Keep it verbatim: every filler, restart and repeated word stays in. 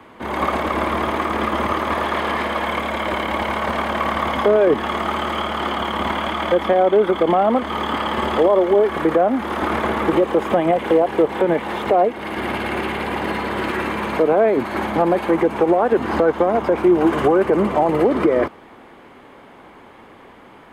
So that's how it is at the moment. A lot of work to be done to get this thing actually up to a finished state. But hey, I'm actually get delighted so far. It's actually working on wood gas.